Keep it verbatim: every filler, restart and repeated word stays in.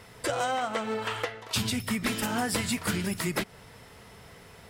Çiçek gibi tazecik, kıymetli bir